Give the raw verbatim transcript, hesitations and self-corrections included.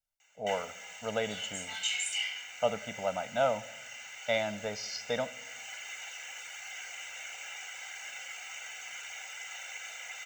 or related to other people I might know, and they they don't